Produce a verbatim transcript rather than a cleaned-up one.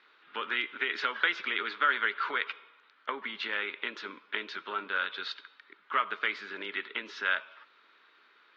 But the, the so basically it was very, very quick. O B J into into Blender, just grab the faces I needed, insert,